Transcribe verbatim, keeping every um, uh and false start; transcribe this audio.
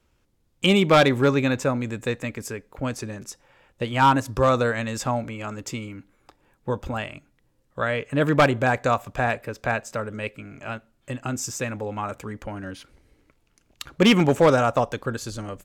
anybody really going to tell me that they think it's a coincidence that Giannis' brother and his homie on the team were playing, right? And everybody backed off of Pat because Pat started making a, an unsustainable amount of three-pointers. But even before that, I thought the criticism of